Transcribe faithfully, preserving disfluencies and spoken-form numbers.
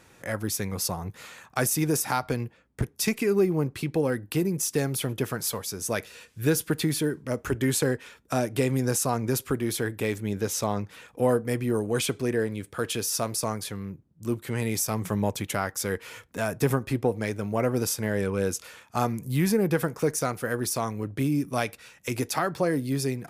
every single song. I see this happen particularly when people are getting stems from different sources. Like this producer uh, producer uh, gave me this song, this producer gave me this song, or maybe you're a worship leader and you've purchased some songs from Loop Community, some from Multitracks, or uh, different people have made them, whatever the scenario is. Um, using a different click sound for every song would be like a guitar player using